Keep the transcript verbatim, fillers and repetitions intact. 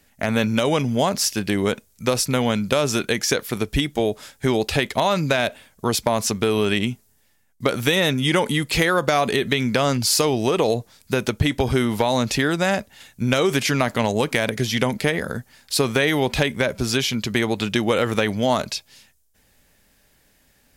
And then no one wants to do it, thus no one does it except for the people who will take on that responsibility. But then you don't you care about it being done so little that the people who volunteer that know that you're not going to look at it because you don't care. So they will take that position to be able to do whatever they want.